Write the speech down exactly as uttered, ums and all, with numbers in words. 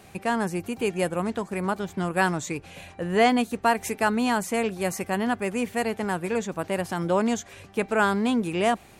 Να ζητείται η διαδρομή των χρημάτων στην οργάνωση. Δεν έχει υπάρξει καμία ασέλγεια σε κανένα παιδί, φέρεται να δήλωσε ο πατέρας Αντώνιος και προανήγγειλε